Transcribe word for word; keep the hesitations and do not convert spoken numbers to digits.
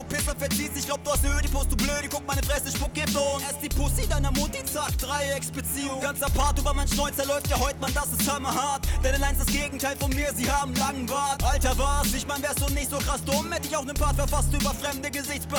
Pisser verziehst, ich glaub du hast Ödipus, du Blödi, guck meine Fresse, spuck gibt und erst die Pussy deiner Mutti, zack, Dreiecksbeziehung. Ganz apart über mein Schnäuzer läuft ja heut, man, das ist hammerhart. Deine Lines das Gegenteil von mir, sie haben langen Bart. Alter was, ich mein wärst du nicht so krass dumm, hätte ich auch nen Part verfasst über fremde Gesichtsbehaarung.